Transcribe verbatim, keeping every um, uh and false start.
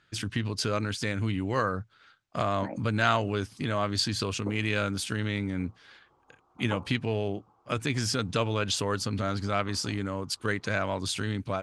for people to understand who you were. Um, right. But now with, you know, obviously social media and the streaming and, you know, people, I think it's a double-edged sword sometimes, because obviously, you know, it's great to have all the streaming platforms.